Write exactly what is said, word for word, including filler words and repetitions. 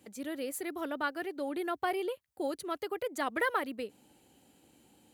ଆଜିର ରେସ୍‌ରେ ଭଲ ବାଗରେ ଦୌଡ଼ି ନପାରିଲେ, କୋଚ୍ ମତେ ଗୋଟେ ଜାବଡ଼ା ମାରିବେ ।